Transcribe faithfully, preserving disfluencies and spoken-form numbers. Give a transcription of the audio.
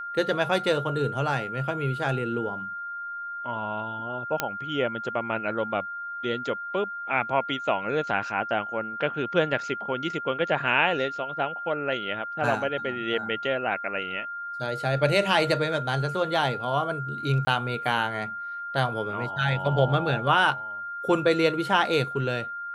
ก็จะไม่ค่อยเจอคนอื่นเท่าไหร่ไม่ค่อยมีวิชาเรียนรวมอ๋อเพราะของพี่อะมันจะประมาณอารมณ์แบบเรียนจบปุ๊บอ่าพอปีสองเลือกสาขาต่างคนก็คือเพื่อนจากสิบคนยี่สิบคนก็จะหายเหลือสองสามคนอะไรอย่างเงี้ยครับถ้าอ่าเราไม่ได้ไปเรียนเมเจอร์หลักอะไรอย่างเงี้ยใช่ใช่ประเทศไทยจะเป็นแบบนั้นซะส่วนใหญ่เพราะว่ามันอิงตามอเมริกาไงแต่ของผมมันอ๋อไม่ใช่ของผมมันเหมือนว่าคุณไปเรียนวิชาเอกคุณเลย